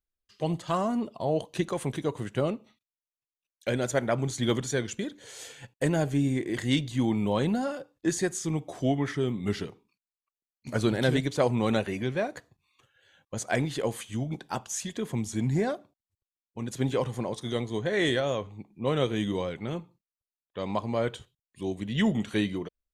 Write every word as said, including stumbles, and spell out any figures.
spontan auch Kickoff und Kickoff Return. In der zweiten Bundesliga wird es ja gespielt. N R W Region Neuner ist jetzt so eine komische Mische. Also in okay. N R W gibt es ja auch ein Neuner Regelwerk, was eigentlich auf Jugend abzielte vom Sinn her. Und jetzt bin ich auch davon ausgegangen, so, hey, ja, Neuner Regio halt, ne? Da machen wir halt so wie die Jugendregio.